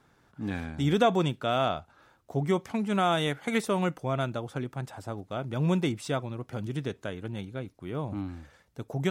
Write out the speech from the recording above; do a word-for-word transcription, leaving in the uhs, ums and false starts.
네. 이러다 보니까 고교 평준화의 획일성을 보완한다고 설립한 자사고가 명문대 입시학원으로 변질이 됐다 이런 얘기가 있고요. 음. 고교